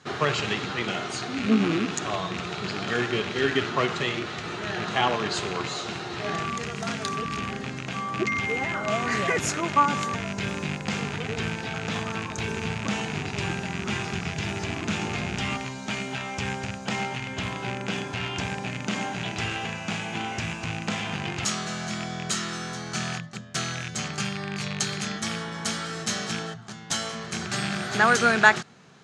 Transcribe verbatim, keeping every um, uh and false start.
fresh and eat peanuts. Mm-hmm. Um, it's a very good, very good protein and calorie source. Yeah, oh, yeah. It's so awesome. Now we're going back